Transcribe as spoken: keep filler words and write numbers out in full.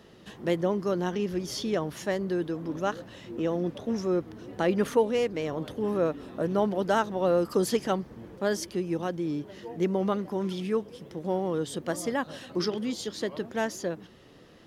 Ben donc on arrive ici en fin de, de boulevard et on trouve, pas une forêt, mais on trouve un nombre d'arbres conséquent. Je pense qu'il y aura des, des moments conviviaux qui pourront se passer là. Aujourd'hui sur cette place,